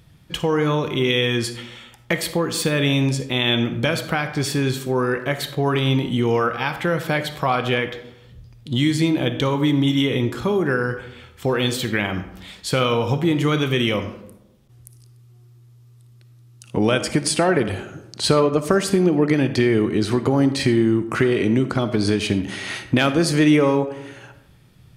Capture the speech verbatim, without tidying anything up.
Tutorial is export settings and best practices for exporting your After Effects project using Adobe Media Encoder for Instagram. So hope you enjoyed the video. Let's get started. So the first thing that we're going to do is we're going to create a new composition. Now this video